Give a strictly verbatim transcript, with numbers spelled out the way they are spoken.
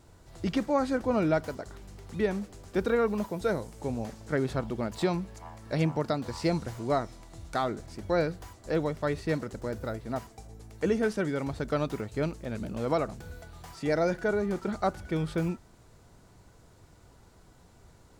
¿Y qué puedo hacer con el lag que ataca? Bien, te traigo algunos consejos, como revisar tu conexión. Es importante siempre jugar cable, si puedes, el Wi-Fi siempre te puede traicionar. Elige el servidor más cercano a tu región en el menú de Valorant. Cierra descargas y otras apps que usen